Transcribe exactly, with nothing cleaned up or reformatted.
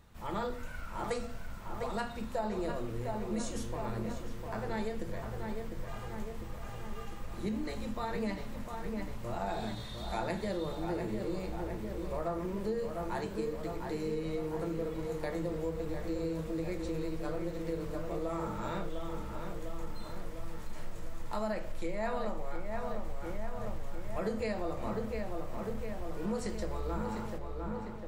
ஆனால் அதை வளர்ப்பித்தால் நீங்கள் வந்து மிஸ்யூஸ் பண்ணாங்க. அதை நான் ஏற்றுக்கிறேன் அதை நான் ஏற்றுக்கிறேன் அதை நான் ஏற்றுக்கிறேன் இன்னைக்கு பாருங்க பாருங்க கலைஞர் வந்து தொடர்ந்து அறிக்கை விட்டுக்கிட்டு உடன்பிறப்புக்கு கடிதம் போட்டுக்கிட்டு நிகழ்ச்சிகளில் கலந்துக்கிட்டு இருந்தப்பெல்லாம் அவரை கேவலமா கேவலமா படுகேவலம் படுகேவலம் படுகேவலம் விமர்சிச்சமெல்லாம்